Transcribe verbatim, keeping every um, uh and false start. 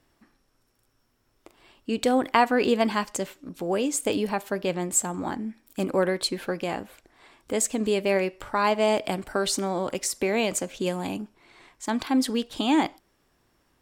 You don't ever even have to voice that you have forgiven someone in order to forgive. This can be a very private and personal experience of healing. Sometimes we can't